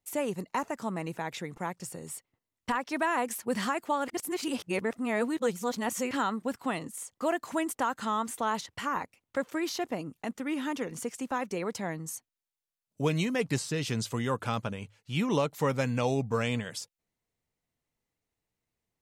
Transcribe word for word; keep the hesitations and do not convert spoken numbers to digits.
safe and ethical manufacturing practices. Pack your bags with high-quality with Quince. Go to quince.com slash pack for free shipping and three sixty-five day returns. When you make decisions for your company, you look for the no-brainers.